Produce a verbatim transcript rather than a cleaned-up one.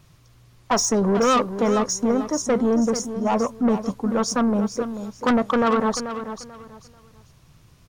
Aseguró que el accidente sería investigado meticulosamente con la colaboración